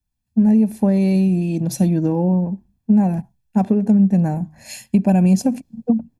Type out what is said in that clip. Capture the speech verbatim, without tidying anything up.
Nadie fue y nos ayudó, nada, absolutamente nada. Y para mí eso fue